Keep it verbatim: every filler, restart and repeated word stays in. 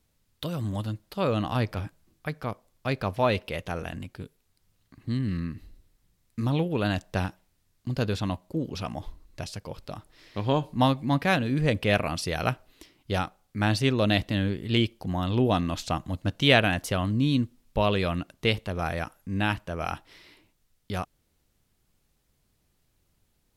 Toi on muuten, toi on aika, aika, aika vaikea tälleen niin kuin, hmm. Mä luulen, että mun täytyy sanoa Kuusamo tässä kohtaa. Oho. Mä, oon, mä oon käynyt yhden kerran siellä, ja mä en silloin ehtinyt liikkumaan luonnossa, mutta mä tiedän, että siellä on niin paljon tehtävää ja nähtävää, ja